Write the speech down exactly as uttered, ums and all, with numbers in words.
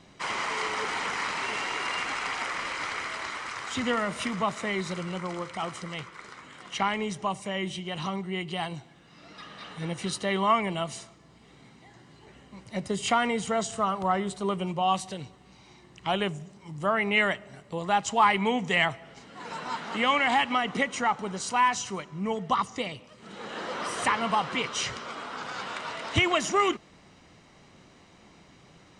See, there are a few buffets that have never worked out for me. Chinese buffets, you get hungry again. And if you stay long enough, at this Chinese restaurant where I used to live in Boston, I live very near it. Well, that's why I moved there. The owner had my picture up with a slash through it. No buffet. Son of a bitch. He was rude.